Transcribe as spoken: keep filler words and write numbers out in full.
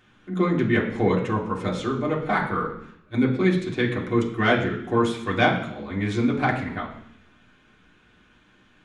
I'm going to be a poet or a professor, but a packer, and the place to take a postgraduate course for that calling is in the packing house.